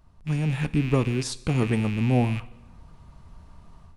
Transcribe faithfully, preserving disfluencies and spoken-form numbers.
My unhappy brother is starving on the moor.